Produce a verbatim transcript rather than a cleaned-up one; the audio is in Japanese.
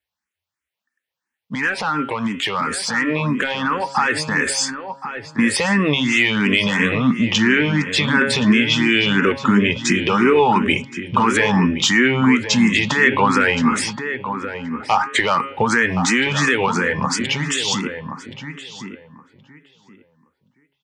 皆さんこんにちは。千人会のアイスです。にせんにじゅうにねんじゅういちがつにじゅうろくにち土曜日午前じゅういちじでございます。あ、違う。午前じゅうじでございます。じゅういちじ。